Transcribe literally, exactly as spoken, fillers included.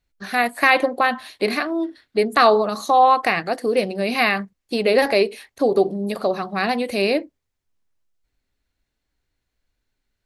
Hai, khai thông quan đến hãng, đến tàu hoặc là kho cảng các thứ để mình lấy hàng. Thì đấy là cái thủ tục nhập khẩu hàng hóa là như thế.